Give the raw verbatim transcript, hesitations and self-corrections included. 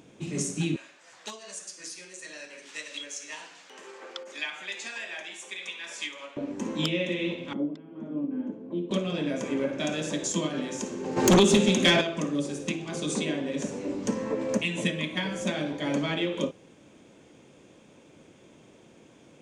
y festiva. Todas las expresiones de la, de la diversidad. La flecha de la discriminación hiere a una Madonna, ícono de las libertades sexuales, crucificada por los estigmas sociales, en semejanza al Calvario.